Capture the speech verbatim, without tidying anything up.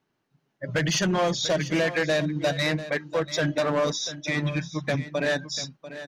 A petition was circulated and the name "Bedford Center" was changed to "Temperance".